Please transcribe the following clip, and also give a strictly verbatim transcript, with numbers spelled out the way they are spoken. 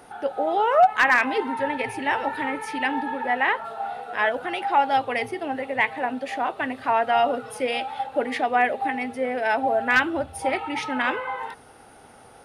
তো ও আর আমি দুজনে গেছিলাম, ওখানে ছিলাম দুপুরবেলা, আর ওখানেই খাওয়া দাওয়া করেছি, তোমাদেরকে দেখালাম তো সব। মানে খাওয়া দাওয়া হচ্ছে, হরিসভার ওখানে যে নাম হচ্ছে কৃষ্ণ নাম,